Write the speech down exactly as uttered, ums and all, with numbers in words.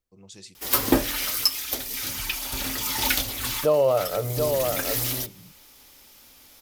No sé si... No, a, a mí no, a, a mí...